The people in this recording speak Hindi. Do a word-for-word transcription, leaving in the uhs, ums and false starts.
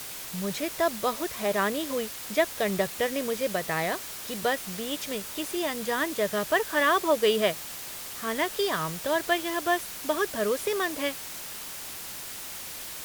मुझे तब बहुत हैरानी हुई जब कंडक्टर ने मुझे बताया कि बस बीच में किसी अनजान जगह पर खराब हो गई है, हालांकि आमतौर पर यह बस बहुत भरोसेमंद है।